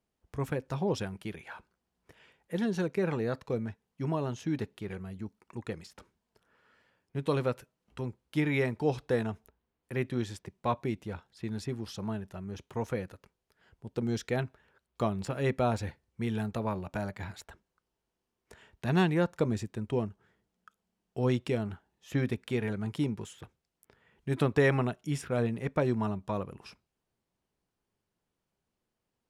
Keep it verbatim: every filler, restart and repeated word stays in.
profeetta Hosean kirjaa. Edellisellä kerralla jatkoimme Jumalan syytekirjelmän ju- lukemista. Nyt olivat tuon kirjeen kohteena erityisesti papit ja siinä sivussa mainitaan myös profeetat, mutta myöskään kansa ei pääse millään tavalla pälkähästä. Tänään jatkamme sitten tuon oikean syytekirjelmän kimpussa. Nyt on teemana Israelin epäjumalan palvelus.